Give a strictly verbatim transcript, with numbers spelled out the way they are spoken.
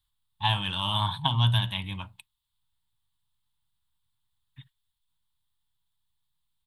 حاول اه عامة هتعجبك.